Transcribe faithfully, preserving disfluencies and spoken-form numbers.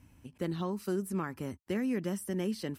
than Whole Foods Market. They're your destination